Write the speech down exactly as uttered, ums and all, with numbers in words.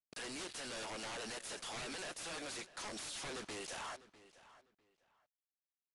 Trainierte neuronale Netze träumen, erzeugen sie kunstvolle Bilder.